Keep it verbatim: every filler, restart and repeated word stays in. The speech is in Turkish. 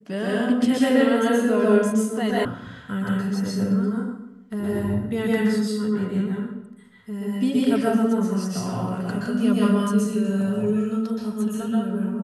Bir kere üniversite dördüncüsüydü arkadaşlarımla. Ee, bir arkadaşımla biriydim. Ee, bir kadınla tanıştı orada. Kadın yabancıydı. Oyununu hatırlamıyorum